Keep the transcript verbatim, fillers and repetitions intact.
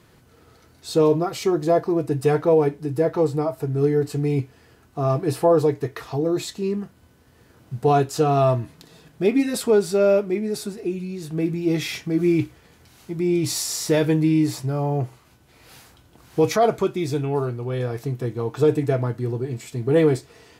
So I'm not sure exactly what the deco, I, the deco's not familiar to me um, as far as like the color scheme, but um, maybe this was uh, maybe this was eighties, maybe ish, maybe maybe seventies. No, we'll try to put these in order in the way I think they go, because I think that might be a little bit interesting. But anyways,